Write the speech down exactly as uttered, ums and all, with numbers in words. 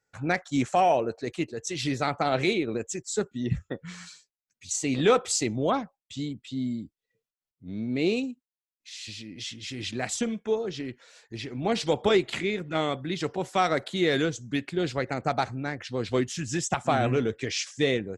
qui est fort, là, tout le kit, là, je les entends rire, là, tout ça, puis, puis c'est là, puis c'est moi, puis, puis... mais je, je, je, je l'assume pas. Je, je, moi, je ne vais pas écrire d'emblée, je ne vais pas faire « OK, là, ce bit-là, je vais être en tabarnak, je vais, je vais utiliser cette affaire-là mm-hmm. là, que je fais, là,